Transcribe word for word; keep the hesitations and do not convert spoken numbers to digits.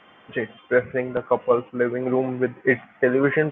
Jake, preferring the couple's living room with its television.